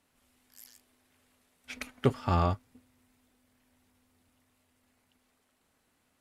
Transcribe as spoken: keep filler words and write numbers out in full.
Drück doch H.